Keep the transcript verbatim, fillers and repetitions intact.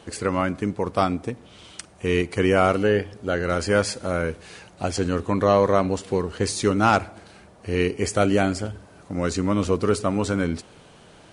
Extremadamente importante. Eh, quería darle las gracias a, al señor Conrado Ramos por gestionar eh, esta alianza. Como decimos nosotros, estamos en el